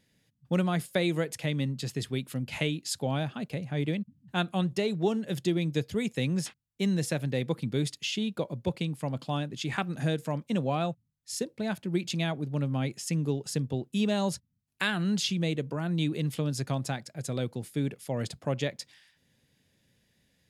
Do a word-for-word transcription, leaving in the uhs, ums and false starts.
One of my favorites came in just this week from Kay Squire. Hi, Kay. How are you doing? And on day one of doing the three things in the seven-day booking boost, she got a booking from a client that she hadn't heard from in a while, simply after reaching out with one of my single, simple emails. And she made a brand new influencer contact at a local food forest project.